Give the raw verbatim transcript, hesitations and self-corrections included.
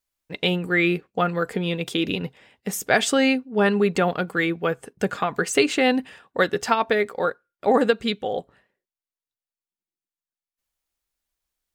angry when we're communicating, especially when we don't agree with the conversation or the topic or or the people.